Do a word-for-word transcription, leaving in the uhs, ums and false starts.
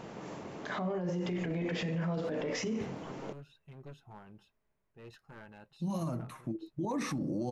How long does it take to get to Shenton House by taxi? English horns, bass clarinets. 哇，土拨鼠！